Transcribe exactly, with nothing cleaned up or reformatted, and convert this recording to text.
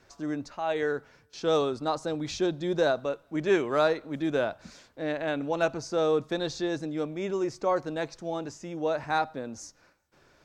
through entire shows. Not saying we should do that, but we do, right? We do that. And, and one episode finishes, and you immediately start the next one to see what happens.